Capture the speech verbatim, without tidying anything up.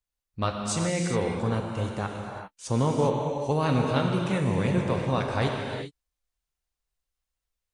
マッチメイクを行っていた。その後、ホアの管理権を得るとホア帰って